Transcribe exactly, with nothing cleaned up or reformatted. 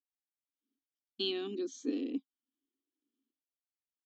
Yo sé.